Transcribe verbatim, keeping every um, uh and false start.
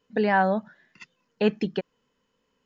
empleado etiquetas